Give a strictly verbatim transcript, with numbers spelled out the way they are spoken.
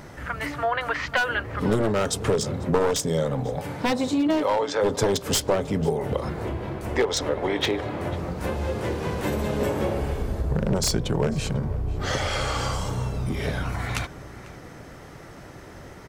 From this morning was stolen from Lunamax Prison, Boris the Animal. How did you know? He always had a taste for spiky boulder. Give us a bit, will you, Chief? We're in a situation. Yeah.